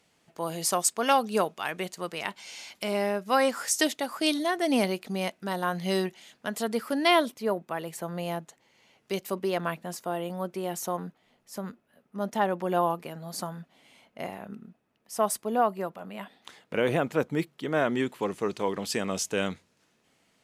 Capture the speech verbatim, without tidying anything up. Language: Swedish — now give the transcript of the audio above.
på hur S A S-bolag jobbar, B två B. Eh, vad är största skillnaden, Erik, med, mellan hur man traditionellt jobbar liksom med B två B-marknadsföring och det som, som Montero-bolagen och som eh, S A S-bolag jobbar med? Men det har ju hänt rätt mycket med mjukvaruföretag de senaste